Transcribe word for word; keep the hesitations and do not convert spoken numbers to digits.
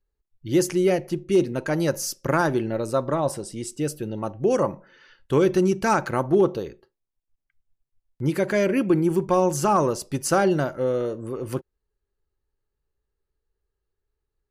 Если я теперь, наконец, правильно разобрался с естественным отбором, то это не так работает. Никакая рыба не выползала специально э, в, в